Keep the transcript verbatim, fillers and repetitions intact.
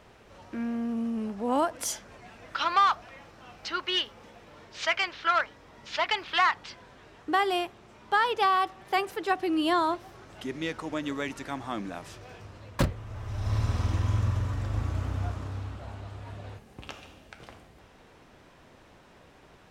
Mm, what? Come up. two B. Second floor. Second flat. Vale. Bye, Dad. Thanks for dropping me off. Give me a call when you're ready to come home, love.